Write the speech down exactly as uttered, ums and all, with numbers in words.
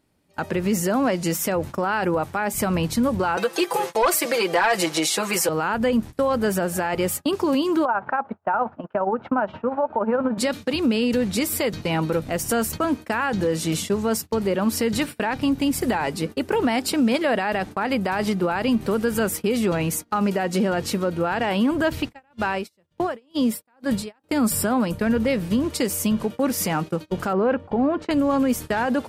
A previsão é de céu claro a parcialmente nublado e com possibilidade de chuva isolada em todas as áreas, incluindo a capital, em que a última chuva ocorreu no dia primeiro de setembro. Essas pancadas de chuvas poderão ser de fraca intensidade e promete melhorar a qualidade do ar em todas as regiões. A umidade relativa do ar ainda ficará baixa, porém em estado de atenção em torno de vinte e cinco por cento. O calor continua no estado